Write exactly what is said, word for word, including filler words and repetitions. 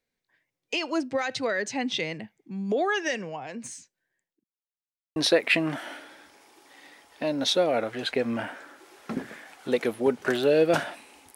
it was brought to our attention more than once. Section and the side, I've just given them a lick of wood preserver.